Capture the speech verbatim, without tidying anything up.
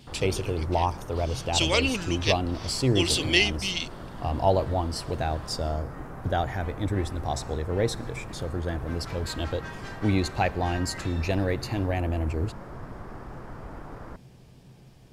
basically lock the Redis database to run a series of commands um, all at once without uh, without having introducing the possibility of a race condition. So, for example, in this code snippet, we use pipelines to generate ten random integers.